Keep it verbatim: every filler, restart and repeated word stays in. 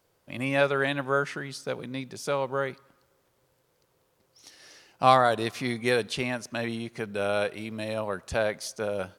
Any other anniversaries that we need to celebrate? All right, if you get a chance, maybe you could uh, email or text uh,